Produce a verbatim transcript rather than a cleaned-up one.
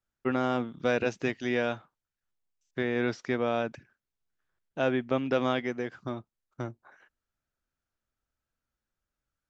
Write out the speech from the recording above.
Corona virus देख लिया। फिर उसके बाद अभी बम धमाके देखो। हाँ।